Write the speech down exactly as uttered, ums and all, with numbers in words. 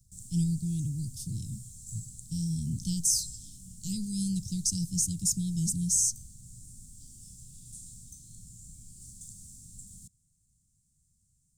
and are going to work for you. Um, that's, I run the clerk's office like a small business.